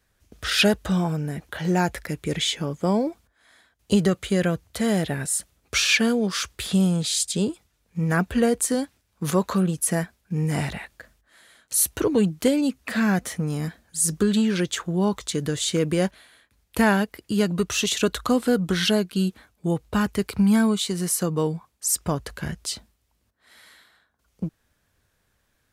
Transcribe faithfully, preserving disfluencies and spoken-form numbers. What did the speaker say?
przeponę, klatkę piersiową i dopiero teraz przełóż pięści na plecy w okolice nerek. Spróbuj delikatnie zbliżyć łokcie do siebie, tak jakby przyśrodkowe brzegi łopatek miały się ze sobą spotkać.